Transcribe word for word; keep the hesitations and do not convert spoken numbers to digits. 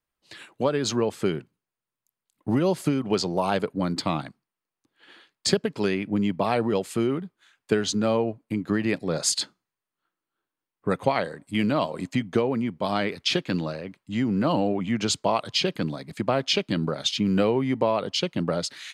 What is real food? Real food was alive at one time. Typically, when you buy real food, there's no ingredient list required. You know, if you go and you buy a chicken leg, you know you just bought a chicken leg. If you buy a chicken breast, you know you bought a chicken breast.